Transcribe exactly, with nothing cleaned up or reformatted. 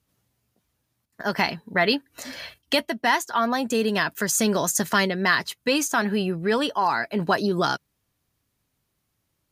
Okay, ready? Get the best online dating app for singles to find a match based on who you really are and what you love.